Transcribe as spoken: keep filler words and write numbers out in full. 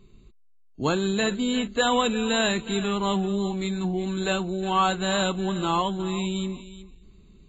والذي تولى كبره منهم له عذاب عظيم.